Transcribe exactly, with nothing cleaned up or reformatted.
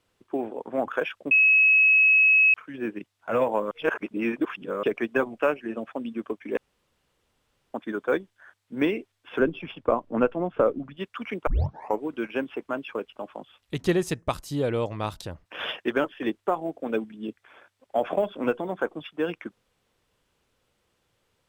les pauvres vont en crèche plus aisés. Alors, euh, les pédophiles euh, qui accueillent davantage les enfants de milieux populaires anti-d'Auteuil, mais cela ne suffit pas. On a tendance à oublier toute une partie des travaux de James Heckman sur la petite enfance. Et quelle est cette partie alors, Marc ? Eh bien, c'est les parents qu'on a oubliés. En France, on a tendance à considérer que